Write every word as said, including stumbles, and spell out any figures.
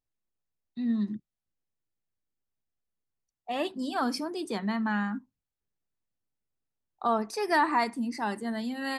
嗯，哎，你有兄弟姐妹吗？哦，这个还挺少见的，因为